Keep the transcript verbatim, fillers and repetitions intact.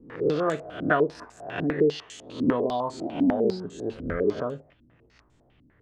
Those are like belts, snowballs, balls that just know each other.